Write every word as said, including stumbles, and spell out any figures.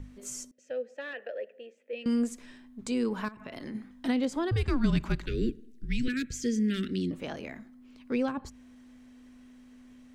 It's so sad, but like these things do happen. And I just want to make a really quick note. Relapse does not mean failure. Relapse